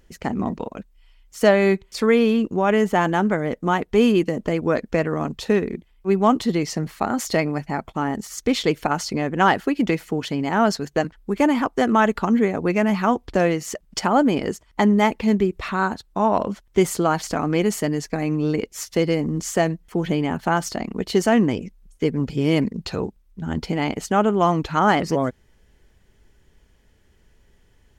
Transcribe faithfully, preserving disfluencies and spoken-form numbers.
came on board. So three, what is our number? It might be that they work better on two. We want to do some fasting with our clients, especially fasting overnight. If we can do fourteen hours with them, we're going to help their mitochondria. We're going to help those telomeres. And that can be part of this lifestyle medicine, is going, let's fit in some fourteen-hour fasting, which is only seven p.m. until nine, ten a.m. It's not a long time. Right.